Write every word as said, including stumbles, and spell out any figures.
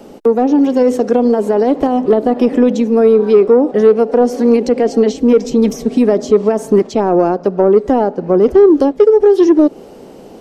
Uważam, że to jest ogromna zaleta dla takich ludzi w moim wieku, żeby po prostu nie czekać na śmierć i nie wsłuchiwać się w własne ciała, to boli to, a to boli tamto, tylko po prostu, żeby